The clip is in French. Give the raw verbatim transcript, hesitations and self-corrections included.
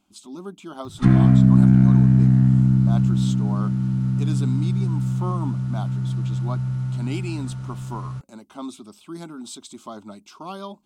It's delivered to your house in a box. You don't have to go to a big mattress store. It is a medium firm mattress, which is what Canadians prefer, and it comes with a three hundred sixty-five night trial.